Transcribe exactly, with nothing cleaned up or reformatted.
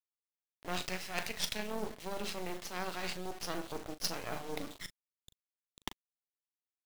Nach der Fertigstellung wurde von den zahlreichen Nutzern Brückenzoll erhoben.